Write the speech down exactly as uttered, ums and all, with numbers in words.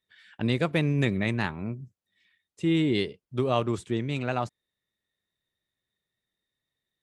อันนี้ก็เป็นหนึ่งในหนังที่ดูเราดูสตรีมมิ่งแล้วเรา